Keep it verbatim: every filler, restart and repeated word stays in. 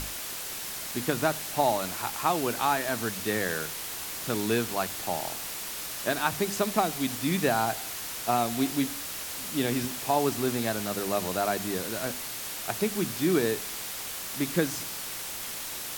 Because that's Paul, and how would I ever dare to live like Paul? And I think sometimes we do that. Um, we, we, you know, he's, Paul was living at another level, that idea. I, I think we do it because